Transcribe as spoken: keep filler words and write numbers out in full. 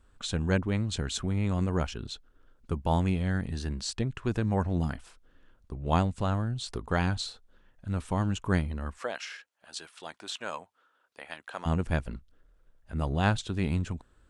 Hawks and redwings are swinging on the rushes. The balmy air is instinct with immortal life. The wildflowers, the grass, and the farmer's grain are fresh, as if, like the snow, they had come out of heaven. And the last of the angel